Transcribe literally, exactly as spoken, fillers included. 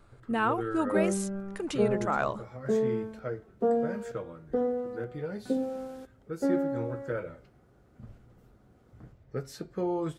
Now, Your Grace, continue to trial. Takahashi type clamshell on you. Would that be nice? Let's see if we can work that out. Let's suppose